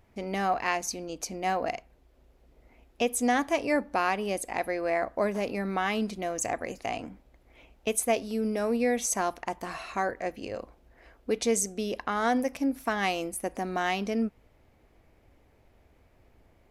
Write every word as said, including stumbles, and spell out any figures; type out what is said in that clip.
to know as you need to know it. It's not that your body is everywhere or that your mind knows everything. It's that you know yourself at the heart of you, which is beyond the confines that the mind and